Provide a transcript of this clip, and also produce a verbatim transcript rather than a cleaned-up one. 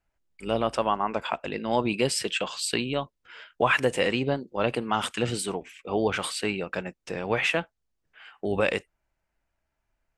لا لا طبعا عندك حق، لان هو بيجسد شخصيه واحده تقريبا، ولكن مع اختلاف الظروف. هو شخصيه كانت وحشه وبقت